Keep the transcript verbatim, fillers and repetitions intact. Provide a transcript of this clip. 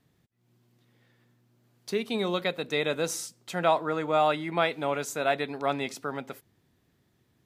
Taking a look at the data, this turned out really well. You might notice that I didn't run the experiment the